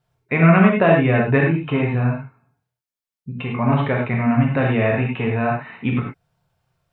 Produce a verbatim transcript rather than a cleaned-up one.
en una mentalidad de riqueza, y que conozcas que en una mentalidad de riqueza y